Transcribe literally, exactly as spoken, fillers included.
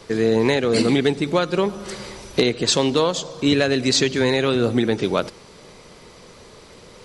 de enero del dos mil veinticuatro, eh, que son dos, y la del dieciocho de enero de dos mil veinticuatro.